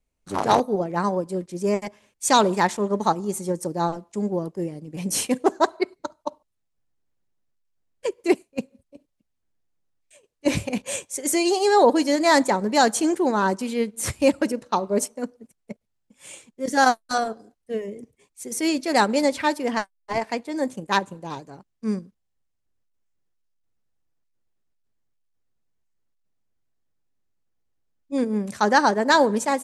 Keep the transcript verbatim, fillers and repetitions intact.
就招呼我，然后我就直接笑了一下，说了个不好意思，就走到中国柜员那边去了。对。对，所所以因为我会觉得那样讲的比较清楚嘛，就是所以我就跑过去了。对，就是呃对，所所以这两边的差距还还还真的挺大挺大的。嗯嗯嗯，好的好的，那我们下次